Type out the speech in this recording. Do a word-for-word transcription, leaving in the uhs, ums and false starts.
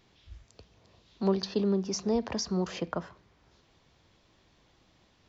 мультфильмы диснея про смурфиков